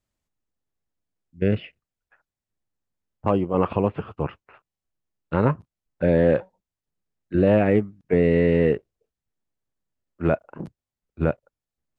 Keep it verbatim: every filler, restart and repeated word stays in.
ماشي. طيب انا خلاص اخترت. انا آه لاعب آه لا. لا.